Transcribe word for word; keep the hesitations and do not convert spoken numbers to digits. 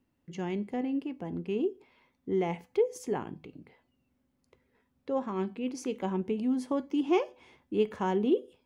Join करेंगे, बन गई लेफ्ट स्लांटिंग। तो हाँ किड्स, ये कहाँ पे यूज़ होती है? ये खाली